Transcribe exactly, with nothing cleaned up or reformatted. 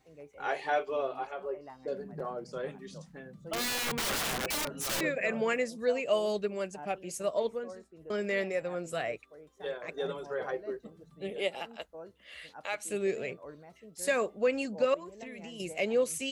I have uh, I have like seven dogs, so I understand. Oh my God, two, and one is really old, and one's a puppy. So the old one's still in there, and the other one's like, yeah, the other one's very hyper. Yeah, absolutely. So when you go through these, and you'll see